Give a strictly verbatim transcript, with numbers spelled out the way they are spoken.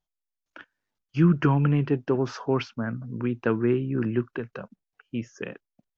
"You dominated those horsemen with the way you looked at them," he said.